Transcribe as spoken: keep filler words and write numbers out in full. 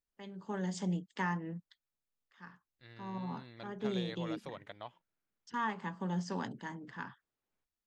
เป็นคนละชนิดกันค่ะอืก็มมันก็ดีทะเลคนละส่ดีค่ะวนกันเนาะใช่ค่ะคนละส่วนกันค่ะ